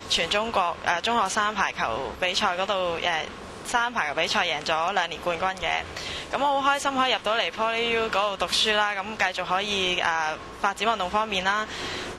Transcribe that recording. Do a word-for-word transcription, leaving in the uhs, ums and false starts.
全中國誒、呃、中學生排球比賽嗰度誒三排球比賽贏咗兩年冠軍嘅，咁我好開心可以入到嚟 PolyU 嗰度讀書啦，咁繼續可以誒、呃、發展運動方面啦。